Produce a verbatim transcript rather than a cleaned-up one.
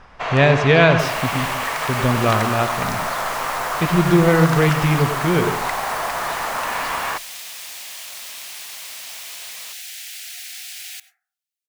Yes, yes, said Danglars, laughing. It would do her a great deal of good.